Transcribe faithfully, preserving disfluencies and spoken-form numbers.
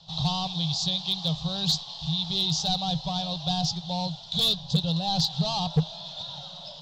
calmly sinking the first P B A semifinal basketball, good to the last drop.